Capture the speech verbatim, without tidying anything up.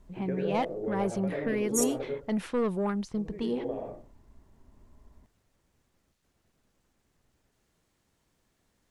Henriette, rising hurriedly and full of warm sympathy.